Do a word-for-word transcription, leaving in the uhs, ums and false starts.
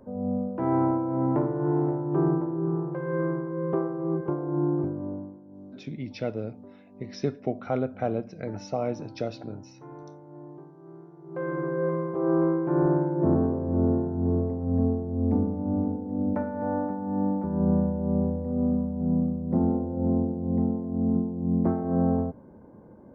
To each other, except for color palette and size adjustments.